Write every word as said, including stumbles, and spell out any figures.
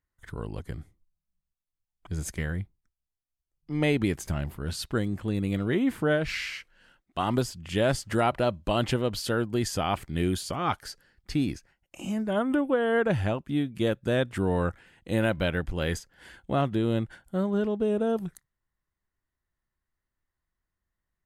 We're looking. Is it scary? Maybe it's time for a spring cleaning and refresh. Bombas just dropped a bunch of absurdly soft new socks, tees, and underwear to help you get that drawer in a better place while doing a little bit of